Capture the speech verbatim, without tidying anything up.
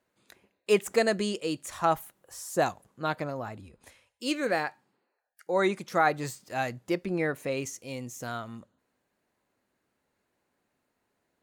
it's going to be a tough sell. Not going to lie to you. Either that, or you could try just uh, dipping your face in some